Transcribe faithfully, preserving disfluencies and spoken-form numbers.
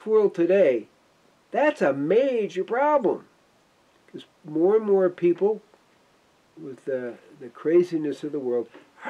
world today, that's a major problem. Because more and more people, with the, the craziness of the world,